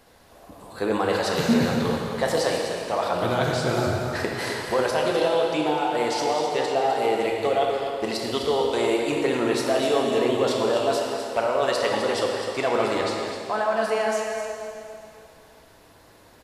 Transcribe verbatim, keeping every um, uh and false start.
¿Qué bien manejas el inglés, Arturo? ¿Qué haces ahí trabajando? Bueno, está aquí pegado Tina eh, Suau, que es la eh, directora del Instituto eh, Interuniversitario de Lenguas Modernas, para hablar de este congreso. Tina, buenos días. Hola, buenos días.